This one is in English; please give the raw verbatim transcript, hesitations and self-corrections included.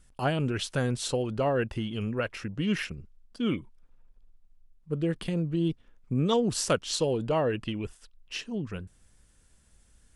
I understand solidarity and retribution, too. But there can be no such solidarity with children.